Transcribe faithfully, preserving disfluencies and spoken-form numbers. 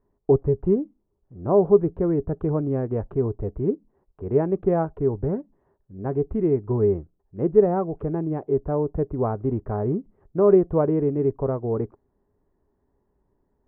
Ũteti no ũhũthĩke wĩ ta kĩhonia gĩa kĩũteti kĩrĩa nĩ kĩa kĩũmbe na gĩtirĩ ngũĩ. Nĩ njĩra ya gũkenania ĩta ũteti wa thirikari, no rĩtwa rĩrĩ nĩ rĩkoragwo rĩ